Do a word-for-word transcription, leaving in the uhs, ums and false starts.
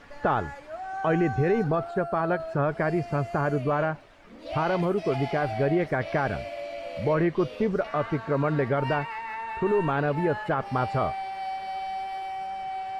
ताल अहिले धेरै मत्स्यपालक सहकारी संस्थाहरूद्वारा फारमहरूको विकास गरिएका कारण बढेको तीव्र अतिक्रमणले गर्दा ठुलो मानवीय चापमा छ।